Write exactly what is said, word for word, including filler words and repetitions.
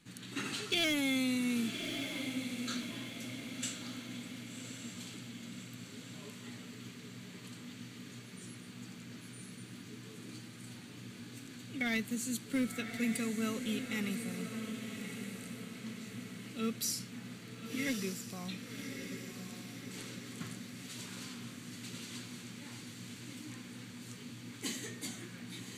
Yay! Alright, this is proof that Plinko will eat anything. Oops. You're a goofball.